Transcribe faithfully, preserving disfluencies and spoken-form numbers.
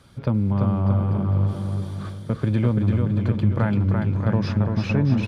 Там, там, там определенным, определенным таким правильным, правильным, хорошим отношением.